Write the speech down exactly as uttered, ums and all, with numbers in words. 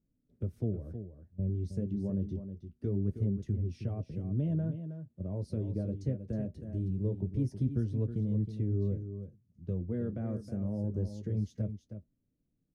before, and you said you wanted to go with him to his shop in Mana, but also you got a tip that the local peacekeepers looking into the whereabouts and all this strange stuff